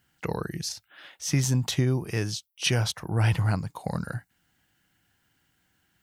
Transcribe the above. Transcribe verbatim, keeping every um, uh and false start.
stories. Season two is just right around the corner.